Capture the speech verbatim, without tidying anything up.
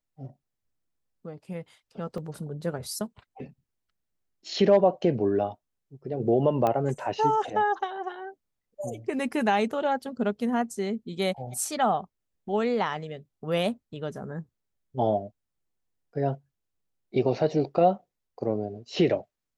어, 왜 걔, 걔가 또 무슨 문제가 있어? 싫어밖에 몰라. 그냥 뭐만 말하면 다 싫대. 어, 근데 그 나이 또래가 좀 그렇긴 하지. 이게 어, 싫어, 몰라 아니면 왜 이거잖아. 어, 그냥 이거 사줄까? 그러면 싫어.